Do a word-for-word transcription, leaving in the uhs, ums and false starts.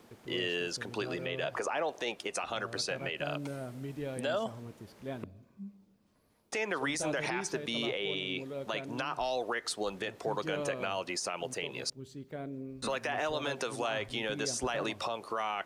is completely made up, because I don't think it's one hundred percent made up. No? Stand to reason there has to be a, like, not all Ricks will invent portal gun technology simultaneously. So like that element of like, you know, this slightly punk rock